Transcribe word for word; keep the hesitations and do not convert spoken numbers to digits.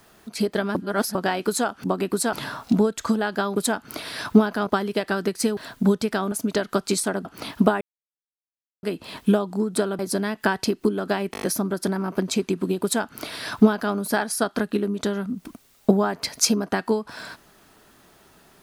क्षेत्रमा रस बगाएको छ बगेको छ। भोट खोला गाउँको छ, उहाँका पालिकाका अध्यक्ष भोटेका उन्नाइस मिटर कच्ची सडक बाढी लघु जलयोजना काठे पुल लगायत संरचनामा पनि क्षति पुगेको छ। उहाँका अनुसार सत्र किलोमिटर वाट क्षमताको